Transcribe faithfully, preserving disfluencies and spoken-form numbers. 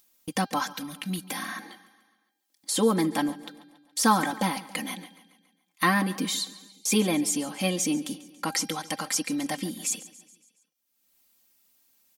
Ei tapahtunut mitään. Suomentanut Saara Pääkkönen. Äänitys Silensio Helsinki kaksituhattakaksikymmentäviisi.